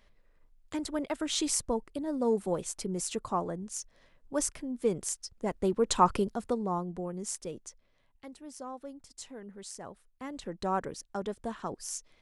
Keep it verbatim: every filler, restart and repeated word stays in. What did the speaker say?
and whenever she spoke in a low voice to Mister Collins, was convinced that they were talking of the Longbourn estate, and resolving to turn herself and her daughters out of the house